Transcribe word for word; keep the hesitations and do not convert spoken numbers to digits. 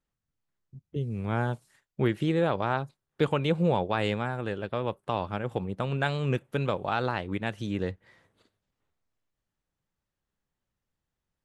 เก่งมากอุ๋ยพี่ได้แบบว่าเป็นคนที่หัวไวมากเลยแล้วก็แบบต่อครับด้วยผมนี่ต้องนั่งนึกเป็นแบบว่าหลายวินาทีเลย